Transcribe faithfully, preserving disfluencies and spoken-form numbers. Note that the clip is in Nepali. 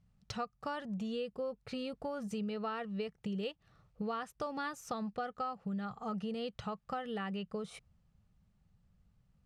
ठक्कर दिएको क्र्यूको जिम्मेवार व्यक्तिले वास्तवमा सम्पर्क हुन अघि नै ठक्कर लागेको